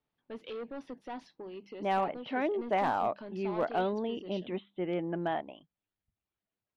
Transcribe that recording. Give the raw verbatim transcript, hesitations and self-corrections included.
was able successfully to establish. Now it turns out you were only interested in the money.